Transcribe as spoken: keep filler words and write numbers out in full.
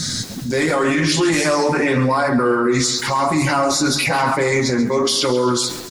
They are usually held in libraries, coffee houses, cafes, and bookstores